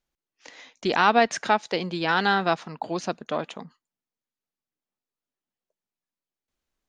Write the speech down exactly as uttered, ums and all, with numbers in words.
Die Arbeitskraft der Indianer war von großer Bedeutung.